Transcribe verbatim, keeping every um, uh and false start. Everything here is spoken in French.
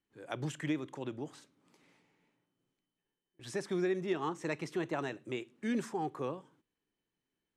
a bousculé votre cours de bourse. Je sais ce que vous allez me dire, hein, c'est la question éternelle. Mais une fois encore,